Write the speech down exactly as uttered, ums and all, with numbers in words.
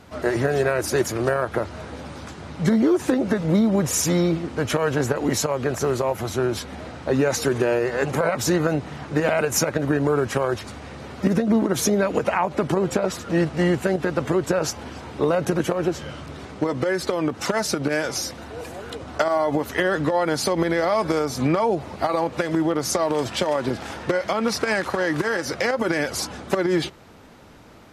here in the United States of America. Do you think that we would see the charges that we saw against those officers uh, yesterday, and perhaps even the added second-degree murder charge? Do you think we would have seen that without the protest? Do you, do you think that the protest led to the charges? Well, based on the precedents uh, with Eric Garner and so many others, no, I don't think we would have saw those charges. But understand, Craig, there is evidence for these